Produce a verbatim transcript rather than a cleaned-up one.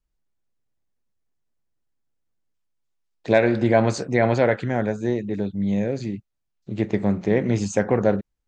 Claro, y digamos, digamos ahora que me hablas de, de los miedos y, y que te conté, me hiciste acordar